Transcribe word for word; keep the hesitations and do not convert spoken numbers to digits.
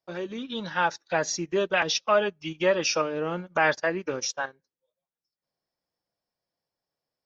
ساحلی این هفت قصیده به اشعار دیگر شاعران برتری داشتند.